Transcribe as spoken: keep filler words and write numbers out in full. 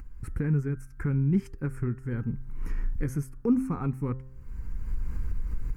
Pläne setzt, können nicht erfüllt werden. Es ist unverantwortlich,